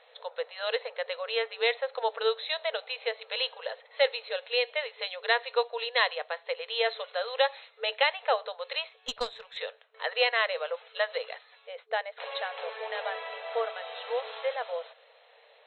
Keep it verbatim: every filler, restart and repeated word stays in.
Competidores en categorías diversas como producción de noticias y películas, servicio al cliente, diseño gráfico, culinaria, pastelería, soldadura, mecánica automotriz y construcción. Adriana Arévalo, Las Vegas. Están escuchando un avance informativo de La Voz.